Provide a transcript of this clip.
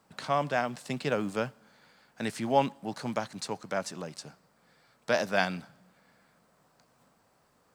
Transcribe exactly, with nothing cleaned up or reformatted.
calm down, think it over, and if you want, we'll come back and talk about it later. Better than